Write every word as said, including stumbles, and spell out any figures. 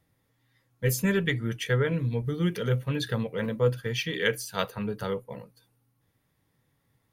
მეცნიერები გვირჩევენ, მობილური ტელეფონის გამოყენება დღეში ერთ საათამდე დავიყვანოთ.